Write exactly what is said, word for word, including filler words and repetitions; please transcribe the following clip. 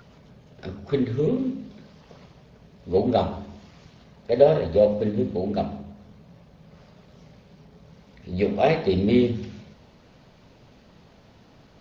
khuynh hướng ngủ ngầm, cái đó là do khuynh hướng ngủ ngầm. Dục ái triền miên